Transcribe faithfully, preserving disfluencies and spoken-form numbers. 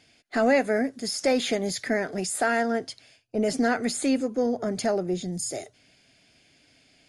However, the station is currently silent and is not receivable on television set.